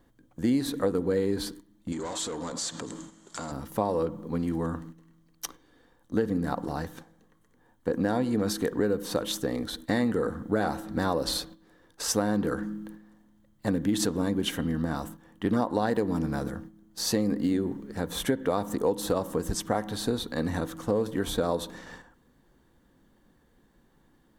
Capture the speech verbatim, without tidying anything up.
These are the ways you also once uh, followed when you were living that life. But now you must get rid of such things: anger, wrath, malice, slander, and abusive language from your mouth. Do not lie to one another, saying that you have stripped off the old self with its practices and have clothed yourselves